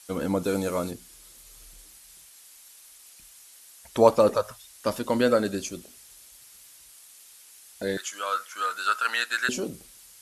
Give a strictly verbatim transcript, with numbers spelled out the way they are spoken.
Et ma dernière année. Toi, t'as, t'as, t'as fait combien d'années d'études? Et tu as, tu as déjà terminé tes études?